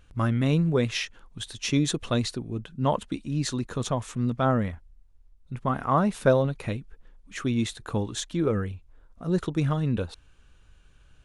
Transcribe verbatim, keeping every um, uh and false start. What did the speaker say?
My main wish was to choose a place that would not be easily cut off from the barrier, and my eye fell on a cape which we used to call the Scuery, a little behind us.